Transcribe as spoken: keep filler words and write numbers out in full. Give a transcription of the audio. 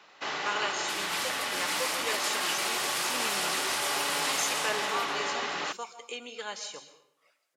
Par la suite, la population juive diminue, principalement en raison d'une forte émigration.